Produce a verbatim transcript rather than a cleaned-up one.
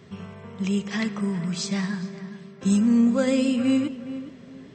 离开故乡，因为雨